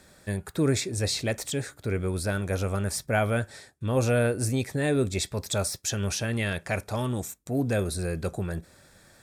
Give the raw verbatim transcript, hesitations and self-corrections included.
Któryś ze śledczych, który był zaangażowany w sprawę, może zniknęły gdzieś podczas przenoszenia kartonów, pudeł z dokumentami.